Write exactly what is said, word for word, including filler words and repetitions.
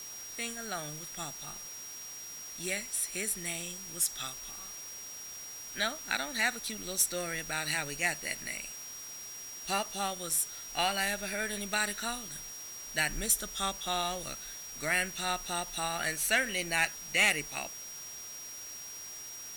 thing alone with Pawpaw. Yes, his name was Pawpaw. No, I don't have a cute little story about how he got that name. Pawpaw was all I ever heard anybody call him. Not Mister Pawpaw or Grandpa Pawpaw, and certainly not Daddy Pawpaw.